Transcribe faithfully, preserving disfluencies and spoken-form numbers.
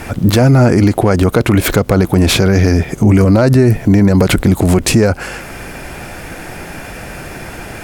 Jana ilikuwaje wakati ulifika pale kwenye sherehe? Ulionaje? Nini ambacho kilikuvutia?